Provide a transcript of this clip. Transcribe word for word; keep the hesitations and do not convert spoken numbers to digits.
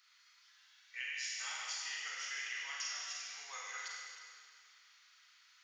Er ist Namensgeber für die Ortschaft in Oberwürttemberg.